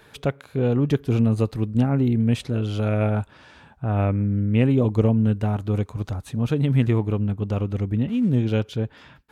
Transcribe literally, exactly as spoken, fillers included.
Tak ludzie, którzy nas zatrudniali, myślę, że um, mieli ogromny dar do rekrutacji. Może nie mieli ogromnego daru do robienia innych rzeczy,